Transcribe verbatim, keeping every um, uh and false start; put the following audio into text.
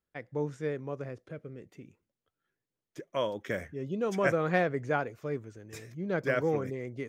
Like both said, Mother has peppermint tea. Oh, okay. Yeah, you know Mother don't have exotic flavors in there. You're not gonna go in there and get